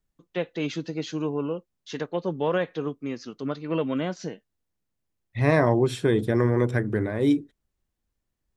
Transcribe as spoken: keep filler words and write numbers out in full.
ছোট্ট একটা ইস্যু থেকে শুরু হলো, সেটা কত বড় একটা রূপ নিয়েছিল, তোমার কি এগুলো মনে আছে? হ্যাঁ, অবশ্যই, কেন মনে থাকবে না। এই